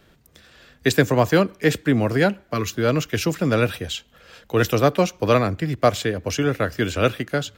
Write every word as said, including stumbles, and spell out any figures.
Esta información es primordial para los ciudadanos que sufren de alergias. Con estos datos podrán anticiparse a posibles reacciones alérgicas